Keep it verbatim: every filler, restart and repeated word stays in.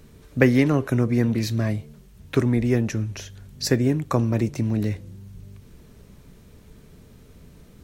Veient el que no havien vist mai, dormirien junts, serien com marit i muller.